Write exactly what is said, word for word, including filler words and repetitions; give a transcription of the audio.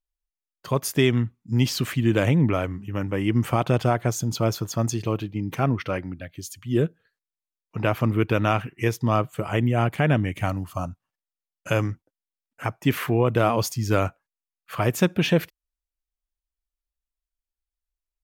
trotzdem nicht so viele da hängen bleiben. Ich meine, bei jedem Vatertag hast du in Zweifelsfall zwanzig Leute, die in ein Kanu steigen mit einer Kiste Bier. Und davon wird danach erstmal für ein Jahr keiner mehr Kanu fahren. Ähm, habt ihr vor, da aus dieser Freizeitbeschäftigung